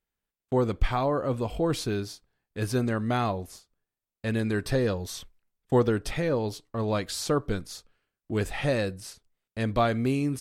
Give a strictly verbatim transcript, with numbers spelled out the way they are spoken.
For the power of the horses is in their mouths and in their tails. For their tails are like serpents with heads, and by means